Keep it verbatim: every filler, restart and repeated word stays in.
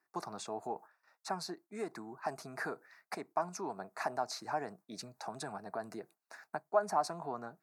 不同的收获，像是阅读和听课可以帮助我们看到其他人已经统整完的观点，那观察生活呢，